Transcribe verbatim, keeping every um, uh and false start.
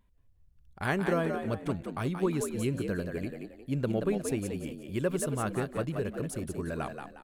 Android மற்றும் iOS இயங்குதளங்களில் இந்த mobile செயலியை இலவசமாக பதிவிறக்கம் செய்து கொள்ளலாம்.